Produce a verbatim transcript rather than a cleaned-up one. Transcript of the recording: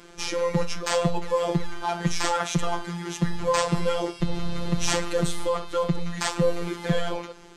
Show 'em what you're all about. I be trash talking, use me rolling out. Shit gets fucked up and we throwing it down.